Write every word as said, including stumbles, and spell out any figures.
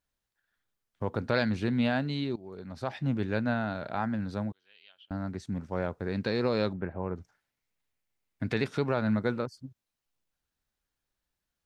هو كان طالع من الجيم يعني ونصحني باللي انا اعمل نظام غذائي عشان انا جسمي رفيع وكده. انت ايه رأيك بالحوار ده؟ انت ليك خبرة عن المجال ده اصلا؟